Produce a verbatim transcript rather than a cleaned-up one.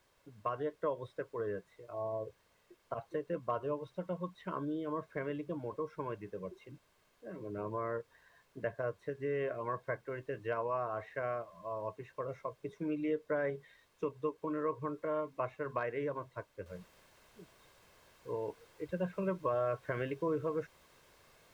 বাজে একটা অবস্থায় পড়ে যাচ্ছি। আর তার চাইতে বাজে অবস্থাটা হচ্ছে আমি আমার ফ্যামিলিকে মোটেও সময় দিতে পারছি না। হ্যাঁ, মানে আমার দেখা যাচ্ছে যে আমার ফ্যাক্টরিতে যাওয়া আসা, আহ, অফিস করা সবকিছু মিলিয়ে প্রায় চোদ্দ পনেরো ঘন্টা বাসার বাইরেই আমার থাকতে হয়। তো এটাতে আসলে ফ্যামিলিকে ওইভাবে